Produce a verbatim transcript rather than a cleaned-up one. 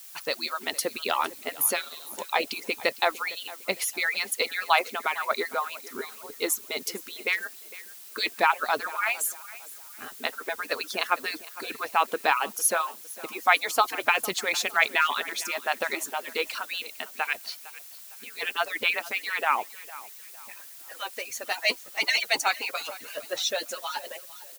that we were meant to be on. And so I do think that every experience in your life, no matter what you're going through, is meant to be there, good, bad, or otherwise. Um, and remember that we can't have the good without the bad. So if you find yourself in a bad situation right now, understand that there is another day coming and that you get another day to figure it out. I love that you said that. I, I know you've been talking about the, the shoulds a lot, and I,